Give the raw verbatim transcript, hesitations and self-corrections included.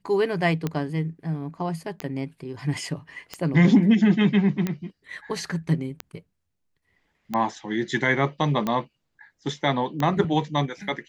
こう上の代とか全あのかわいそうだったねっていう話をしたの覚えてる。惜しかったねって。まあそういう時代だったんだな。そしてあのなんで坊主なんですかって聞